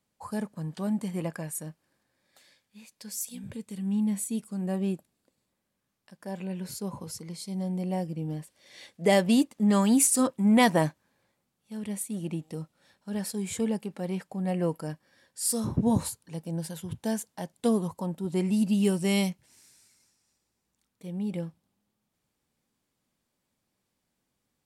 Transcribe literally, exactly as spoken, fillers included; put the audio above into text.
mujer cuanto antes de la casa. Esto siempre termina así con David. A Carla los ojos se le llenan de lágrimas. David no hizo nada. Y ahora sí grito. Ahora soy yo la que parezco una loca. Sos vos la que nos asustás a todos con tu delirio de... Te miro.